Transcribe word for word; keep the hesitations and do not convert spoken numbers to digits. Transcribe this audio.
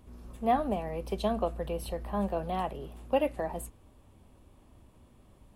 Now married to Jungle producer Congo Natty, Whitaker has